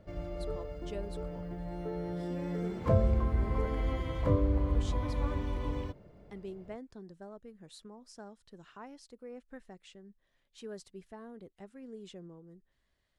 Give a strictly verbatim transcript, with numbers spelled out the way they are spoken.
It was called Joe's Corner. Here the little lady lived like a queen, for she was fond of the game, and being bent on developing her small self to the highest degree of perfection, she was to be found at every leisure moment